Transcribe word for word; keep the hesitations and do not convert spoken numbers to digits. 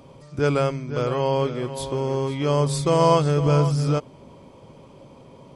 دلم برای تو یا صاحب الزمان